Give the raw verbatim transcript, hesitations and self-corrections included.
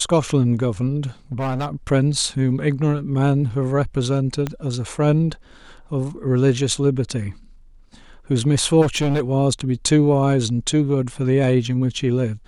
Scotland governed by that prince whom ignorant men have represented as a friend of religious liberty, whose misfortune it was to be too wise and too good for the age in which he lived.